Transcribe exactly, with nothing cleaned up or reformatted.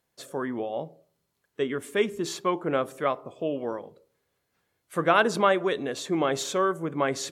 for you all, that your faith is spoken of throughout the whole world. For God is my witness, whom I serve with my spirit,